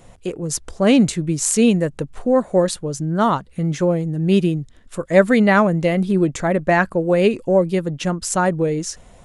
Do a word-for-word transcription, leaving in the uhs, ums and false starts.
It was plain to be seen that the poor horse was not enjoying the meeting, for every now and then he would try to back away or give a jump sideways.